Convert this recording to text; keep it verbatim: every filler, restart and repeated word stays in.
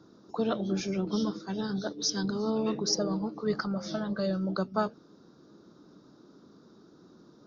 gukora ubujura bw'amafaranga usanga baba bagusaba nko kubika amafaranga yawe mu gapapuro